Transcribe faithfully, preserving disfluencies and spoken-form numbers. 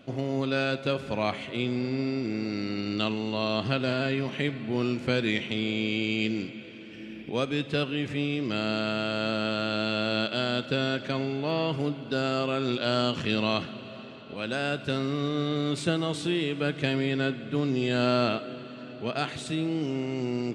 لا تفرح إن الله لا يحب الفرحين وابتغ فيما آتاك الله الدار الآخرة ولا تنس نصيبك من الدنيا وأحسن